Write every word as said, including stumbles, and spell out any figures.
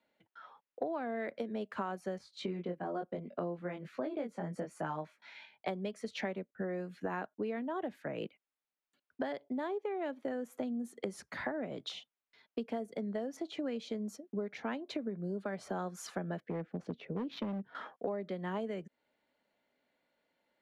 Or it may cause us to develop an overinflated sense of self and makes us try to prove that we are not afraid. But neither of those things is courage, because in those situations, we're trying to remove ourselves from a fearful situation or deny the